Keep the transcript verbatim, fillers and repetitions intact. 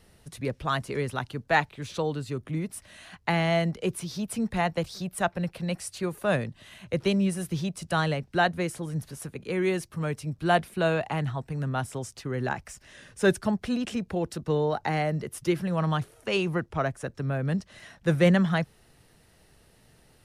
to be applied to areas like your back, your shoulders, your glutes. And it's a heating pad that heats up and it connects to your phone. It then uses the heat to dilate blood vessels in specific areas, promoting blood flow and helping the muscles to relax. So it's completely portable and it's definitely one of my favorite products at the moment. The Venom High